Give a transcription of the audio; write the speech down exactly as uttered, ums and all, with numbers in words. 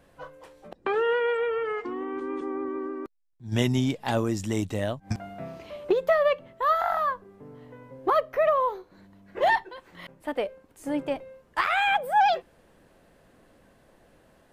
Many hours later. いただき、あー、真っ黒。さて、続いて、あー、